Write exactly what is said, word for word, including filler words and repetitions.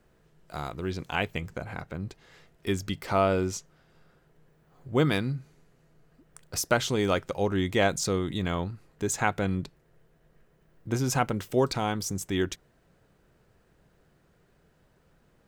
uh, the reason I think that happened is because women, especially like the older you get, so, you know, this happened, this has happened four times since the year two.